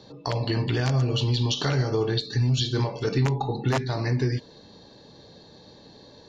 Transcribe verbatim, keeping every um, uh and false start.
aunque empleaba los mismos cargadores, tenía un sistema operativo completamente diferente.